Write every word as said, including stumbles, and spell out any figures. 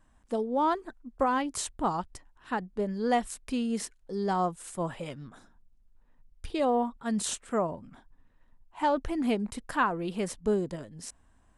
The one bright spot had been Lefty's love for him, pure and strong, helping him to carry his burdens.